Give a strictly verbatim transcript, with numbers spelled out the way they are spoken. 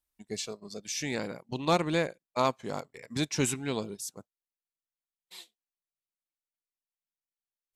Günlük yaşamımıza. Düşün yani. Bunlar bile ne yapıyor abi? Yani bizi çözümlüyorlar resmen.